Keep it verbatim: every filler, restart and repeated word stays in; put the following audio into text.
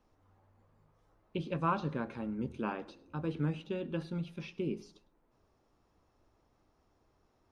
Ich erwarte gar kein Mitleid, aber ich möchte, dass du mich verstehst.